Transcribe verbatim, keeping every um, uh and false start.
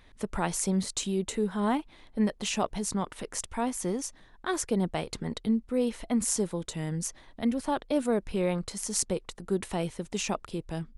the price seems to you too high, and that the shop has not fixed prices, ask an abatement in brief and civil terms, and without ever appearing to suspect the good faith of the shopkeeper.